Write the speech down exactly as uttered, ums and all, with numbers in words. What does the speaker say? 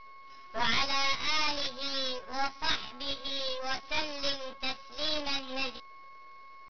وعلى آله وصحبه وسلم تسليما مزيدا.